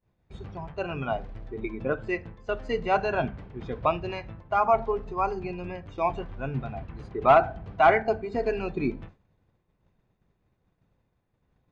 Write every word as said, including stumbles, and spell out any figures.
एक सौ चौहत्तर रन बनाए। दिल्ली की तरफ से सबसे ज्यादा रन ऋषभ पंत ने ताबड़तोड़ चौवालीस गेंदों में चौसठ रन बनाए, जिसके बाद टारगेट का पीछा करने उतरी